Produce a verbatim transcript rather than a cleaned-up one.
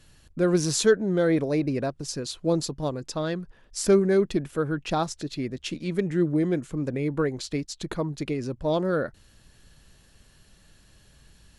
There was a certain married lady at Ephesus, once upon a time, so noted for her chastity that she even drew women from the neighboring states to come to gaze upon her.